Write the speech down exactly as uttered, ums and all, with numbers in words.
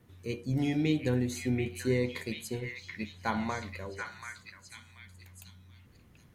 est inhumé dans le cimetière chrétien de Tamagawa.